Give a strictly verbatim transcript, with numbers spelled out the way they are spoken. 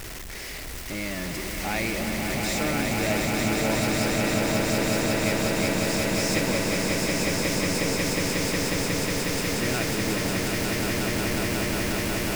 And I am concerned that you also similar. They're not going to do it.